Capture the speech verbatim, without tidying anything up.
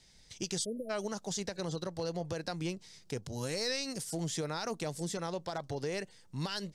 y que son algunas cositas que nosotros podemos ver también que pueden funcionar o que han funcionado para poder mantener